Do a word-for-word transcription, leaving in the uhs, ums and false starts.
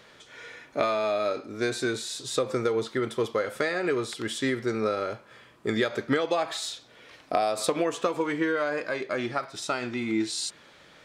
Uh, this is something that was given to us by a fan. It was received in the in the Optic mailbox. Uh, some more stuff over here. I, I, I have to sign these.